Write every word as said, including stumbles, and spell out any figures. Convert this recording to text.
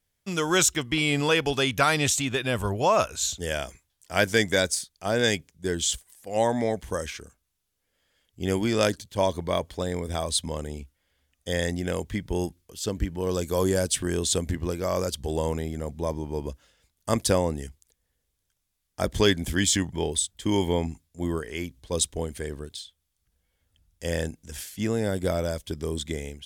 the risk of being labeled a dynasty that never was. Yeah, I think that's, I think there's far more pressure. You know, we like to talk about playing with house money, and, you know, people, some people are like, oh, yeah, it's real. Some people are like, oh, that's baloney, you know, blah, blah, blah, blah. I'm telling you, I played in three Super Bowls. Two of them, we were eight-plus point favorites. And the feeling I got after those games,